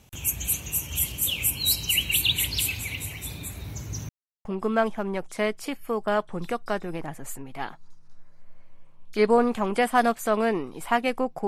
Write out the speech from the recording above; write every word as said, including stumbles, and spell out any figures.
공급망 협력체 칩사가 본격 가동에 나섰습니다. 일본 경제산업성은 사 개국